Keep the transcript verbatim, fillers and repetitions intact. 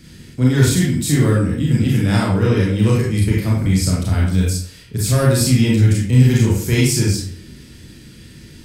when you're a student too, or even even now, really, I mean, you look at these big companies sometimes, and it's it's hard to see the individual individual faces